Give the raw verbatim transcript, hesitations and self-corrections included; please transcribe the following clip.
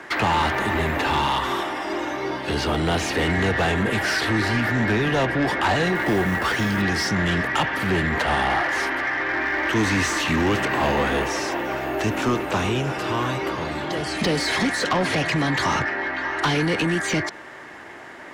Start in den Tag. Besonders wenn du beim exklusiven Bilderbuch Album Pre-Listening abwinterst. Du siehst gut aus. Das wird dein Tag heute. Das Fritz Aufweckmantra. Eine Initiative.